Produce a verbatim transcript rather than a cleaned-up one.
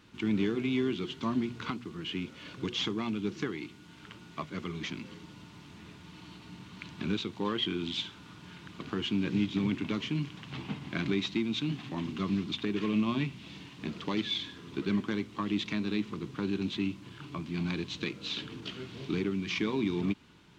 during the early years of stormy controversy which surrounded the theory of evolution. And this, of course, is a person that needs no introduction, Adlai Stevenson, former governor of the state of Illinois, and twice the Democratic Party's candidate for the presidency of the United States. Later in the show, you will meet